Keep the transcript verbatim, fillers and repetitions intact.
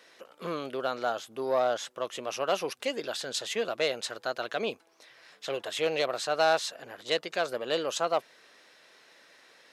durant les dues pròximes hores us quedi la sensació d'haver encertat el camí. Salutacions i abraçades energètiques de Belén Losada.